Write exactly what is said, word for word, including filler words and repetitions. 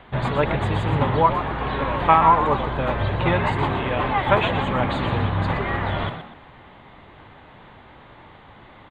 so they can see some of the work, fine artwork that the, the kids and the uh, professionals are actually doing.